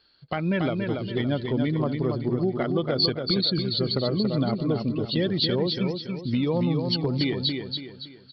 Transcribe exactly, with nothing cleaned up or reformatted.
Πανέλαβε το χριστιανιάτικο μήνυμα του Πρωθυπουργού, καλώντας επίσης τους Αυστραλούς να απλώσουν το χέρι σε όσους βιώνουν δυσκολίες.